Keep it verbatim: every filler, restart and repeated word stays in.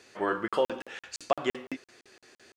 word. We call it spaghetti.